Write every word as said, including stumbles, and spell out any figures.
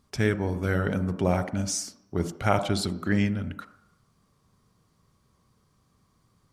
table there in the blackness with patches of green and